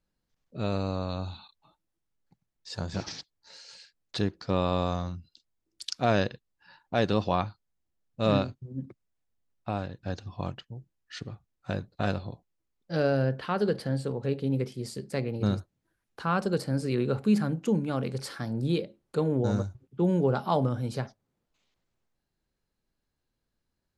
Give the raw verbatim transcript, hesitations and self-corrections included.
呃，想想这个爱爱德华，呃，嗯，爱爱德华州是吧？爱爱德华，呃，它这个城市，我可以给你个提示，再给你个提示，嗯它这个城市有一个非常重要的一个产业，跟我们嗯，中国的澳门很像。